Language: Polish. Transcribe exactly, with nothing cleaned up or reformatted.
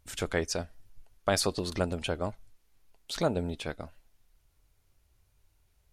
w czokejce. Państwo tu względem czego? Względem niczego.